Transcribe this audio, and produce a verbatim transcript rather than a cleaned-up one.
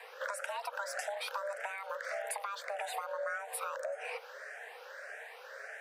aus Kältebus Teamspanne Wärme, zum Beispiel durch warme Mahlzeiten.